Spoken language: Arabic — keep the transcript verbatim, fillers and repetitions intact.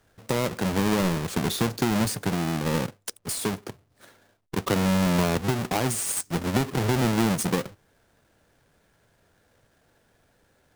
كان هو في الاسورتي وماسك ال- السلطه، وكان بيبقى عايز يعني بيكره رومان رينز بقى.